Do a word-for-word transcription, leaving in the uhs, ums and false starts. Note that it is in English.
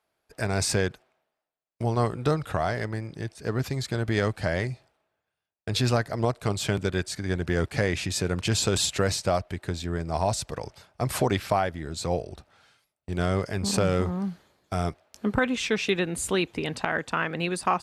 And I said, well, no, don't cry. I mean, it's, everything's going to be okay. And she's like, I'm not concerned that it's going to be okay. She said, I'm just so stressed out because you're in the hospital. I'm forty-five years old, you know, and mm-hmm. so... Uh, I'm pretty sure she didn't sleep the entire time, and he was hospitalized.